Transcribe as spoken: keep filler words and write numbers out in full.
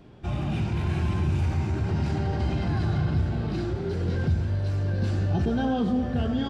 Tenemos un camión